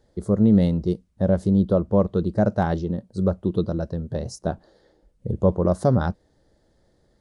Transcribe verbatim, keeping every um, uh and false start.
rifornimenti, era finito al porto di Cartagine, sbattuto dalla tempesta, e il popolo affamato